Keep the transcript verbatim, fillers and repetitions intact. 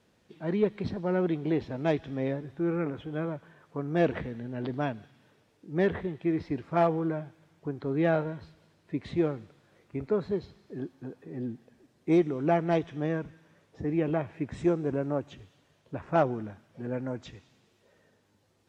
haría que esa palabra inglesa, nightmare, estuviera relacionada con Märchen en alemán. Märchen quiere decir fábula, cuento de hadas, ficción. Y entonces el, el, el o la nightmare sería la ficción de la noche, la fábula de la noche.